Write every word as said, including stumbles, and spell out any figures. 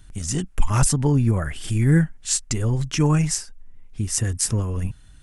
"Is it possible you are here still, Joyce?" he said slowly.